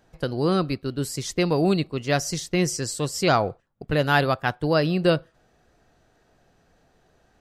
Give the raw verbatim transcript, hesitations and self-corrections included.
no âmbito do Sistema Único de Assistência Social. O plenário acatou ainda